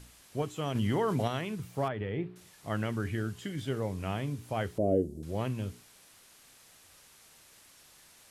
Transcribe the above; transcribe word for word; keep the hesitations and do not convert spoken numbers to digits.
What's on your mind Friday? Our number here, two zero nine, five five one